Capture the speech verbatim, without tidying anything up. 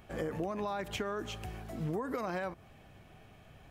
At One Life Church, we're going to have